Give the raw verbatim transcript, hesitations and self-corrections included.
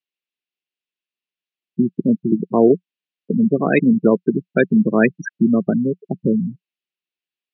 Dies ist natürlich auch von unserer eigenen Glaubwürdigkeit im Bereich des Klimawandels abhängig.